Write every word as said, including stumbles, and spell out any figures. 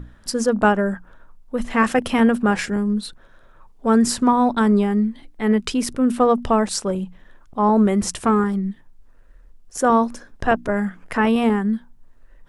ounces of butter with half a can of mushrooms, one small onion, and a teaspoonful of parsley, all minced fine. Salt, pepper, cayenne.